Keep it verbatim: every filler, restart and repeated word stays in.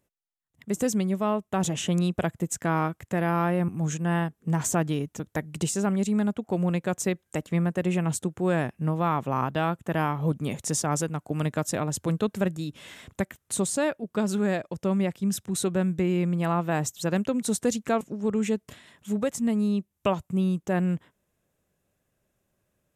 Vy jste zmiňoval ta řešení praktická, která je možné nasadit. Tak když se zaměříme na tu komunikaci, teď víme tedy, že nastupuje nová vláda, která hodně chce sázet na komunikaci, alespoň to tvrdí. Tak co se ukazuje o tom, jakým způsobem by měla vést? Vzhledem k tomu, co jste říkal v úvodu, že vůbec není platný ten